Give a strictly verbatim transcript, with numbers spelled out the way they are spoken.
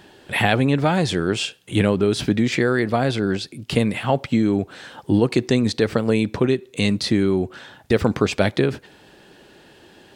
Having advisors, you know, those fiduciary advisors can help you look at things differently, put it into different perspective.